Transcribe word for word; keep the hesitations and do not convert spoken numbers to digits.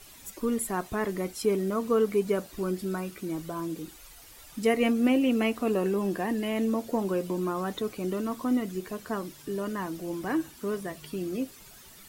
Skul sa apar gachiel nogol gi japuonj Mike Nyabangi. Jariemb meli Michael Olunga ne en mokwongo e boma wato kendo nokonyo ji kaka Lona Agumba, Rose Akinyi,